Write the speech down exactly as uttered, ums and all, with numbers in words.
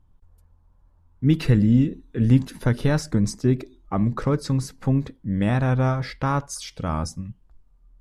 Mikkeli liegt verkehrsgünstig am Kreuzungspunkt mehrerer Staatsstraßen.